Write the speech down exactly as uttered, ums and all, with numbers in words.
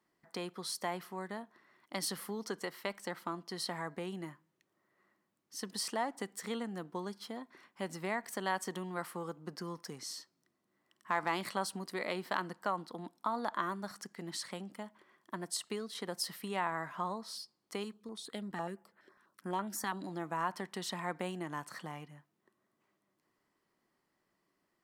tepels stijf worden en ze voelt het effect ervan tussen haar benen. Ze besluit het trillende bolletje het werk te laten doen waarvoor het bedoeld is. Haar wijnglas moet weer even aan de kant om alle aandacht te kunnen schenken aan het speeltje dat ze via haar hals, tepels en buik langzaam onder water tussen haar benen laat glijden.